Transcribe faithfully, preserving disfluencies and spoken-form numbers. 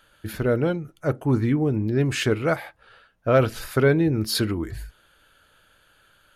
Ifranen akked yiwen n yimcerreḥ ɣer tefranin n tselwit.